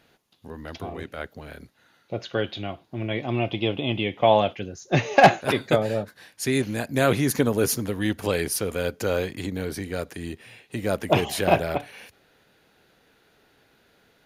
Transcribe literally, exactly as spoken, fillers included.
Remember um, way back when. That's great to know. I'm gonna I'm gonna have to give Andy a call after this. Get caught up. See, now he's gonna listen to the replay so that uh, he knows he got the he got the good shout out.